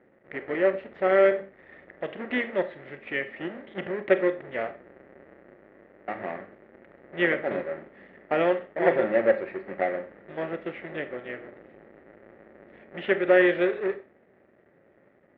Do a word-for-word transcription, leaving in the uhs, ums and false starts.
Bo ja wrzucałem o drugiej w nocy wrzuciłem film i był tego dnia. Aha. Nie wiem, no, co, ale on... No, może u niego coś jest niepalą. Może coś u niego, nie wiem. Mi się wydaje, że...